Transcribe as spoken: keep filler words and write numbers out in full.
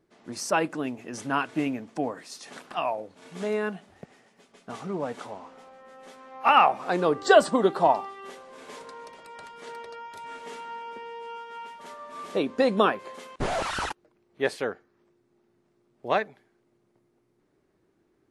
Recycling is not being enforced. Oh, man. Now, who do I call? Oh, I know just who to call. Hey, Big Mike. Yes, sir. What?